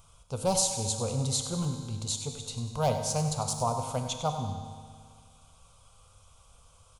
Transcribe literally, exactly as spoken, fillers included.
The vestries were indiscriminately distributing bread sent us by the French government.